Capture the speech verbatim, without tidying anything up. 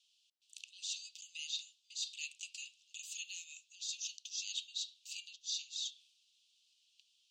La seua promesa, més pràctica, refrenava els seus entusiasmes financers.